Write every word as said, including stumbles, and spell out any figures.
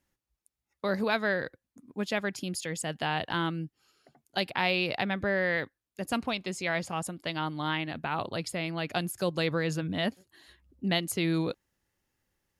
or whoever, whichever Teamster said that. Um, like I, I remember at some point this year, I saw something online about like saying like unskilled labor is a myth meant to